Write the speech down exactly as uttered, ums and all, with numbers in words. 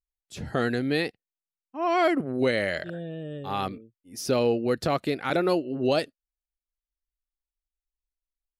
tournament hardware. Yay. Um, so we're talking, I don't know what